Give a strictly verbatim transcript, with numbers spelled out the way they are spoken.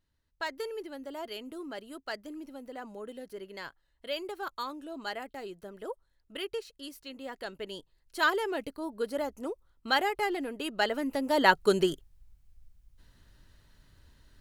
పద్దెనిమిది వందల రెండు మరియు పద్దెనిమిది వందల మూడులో జరిగిన రెండవ ఆంగ్లో మరాఠా యుద్ధంలో బ్రిటిష్ ఈస్ట్ ఇండియా కంపెనీ చాలామటుకు గుజరాత్ను మరాఠాల నుండి బలవంతంగా లాక్కుంది.